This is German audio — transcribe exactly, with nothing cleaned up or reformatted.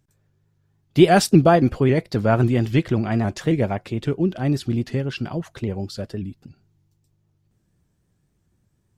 Die ersten beiden Projekte waren die Entwicklung einer Trägerrakete und eines militärischen Aufklärungssatelliten.